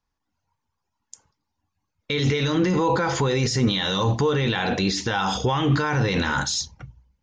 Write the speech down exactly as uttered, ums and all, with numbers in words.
El telón de boca fue diseñado por el artista Juan Cárdenas.